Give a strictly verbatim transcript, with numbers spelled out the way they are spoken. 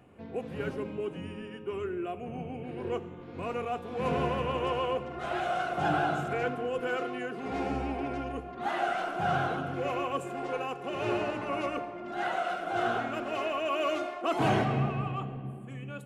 Au piège maudit de l'amour, malheur à toi, c'est ton dernier jour. Pour toi sur la table, la mort, la table.